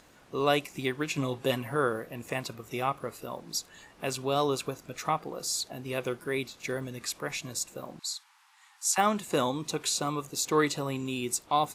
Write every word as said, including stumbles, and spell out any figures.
like the original Ben-Hur and Phantom of the Opera films, as well as with Metropolis and the other great German expressionist films. Sound film took some of the storytelling needs off